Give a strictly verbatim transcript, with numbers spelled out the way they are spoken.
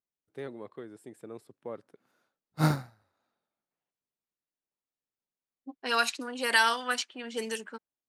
Tem alguma coisa, assim, que você não suporta? Eu acho que no geral, eu acho que o gênero can